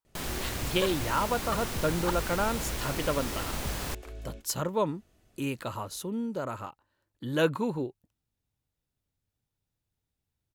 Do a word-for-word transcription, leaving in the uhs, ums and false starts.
ये यावतः तण्डुलकणान् स्थापितवन्तः तत्सर्वम् एकः सुन्दरः लघुः